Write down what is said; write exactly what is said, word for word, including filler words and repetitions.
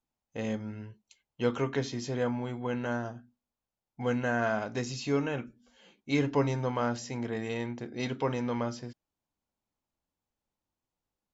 Em, yo creo que sí sería muy buena, buena decisión el ir poniendo más ingredientes, ir poniendo más, es-